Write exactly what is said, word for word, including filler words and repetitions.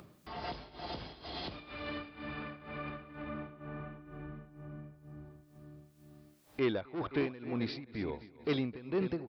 El ajuste en el municipio. El intendente